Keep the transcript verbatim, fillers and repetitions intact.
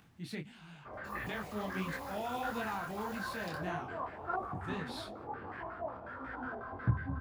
You see, therefore means all that I've already said. Now, this